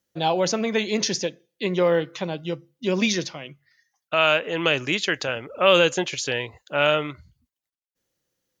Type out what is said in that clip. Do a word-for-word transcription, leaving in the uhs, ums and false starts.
now, or something that you're interested in your kind of your, your leisure time? Uh, in my leisure time? Oh, that's interesting. Um,